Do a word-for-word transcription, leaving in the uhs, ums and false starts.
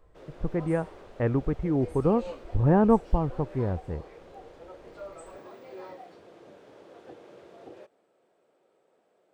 চিকিৎসকে দিয়া এলোপেথি ঔষধৰ ভয়ানক পাৰ্শ্বক্ৰিয়া আছে।